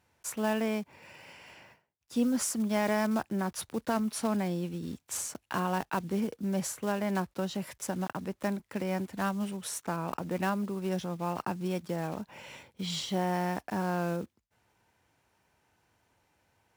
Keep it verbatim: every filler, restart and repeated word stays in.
sleli tím směrem nacpu tam co nejvíc, ale aby mysleli na to, že chceme, aby ten klient nám zůstal, aby nám důvěřoval a věděl, že